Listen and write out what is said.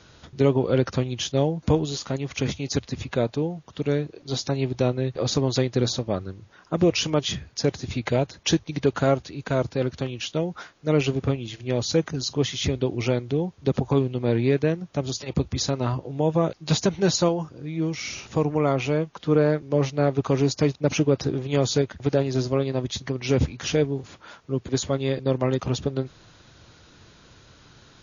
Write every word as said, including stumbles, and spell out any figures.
drogą elektroniczną po uzyskaniu wcześniej certyfikatu, który zostanie wydany osobom zainteresowanym. Aby otrzymać certyfikat, czytnik do kart i kartę elektroniczną, należy wypełnić wniosek, zgłosić się do urzędu, do pokoju numer jeden, tam zostanie podpisana umowa. Dostępne są już formularze, które można wykorzystać, na przykład wniosek, wydanie zezwolenia na wycinkę drzew i krzewów lub wysłanie normalnej korespondencji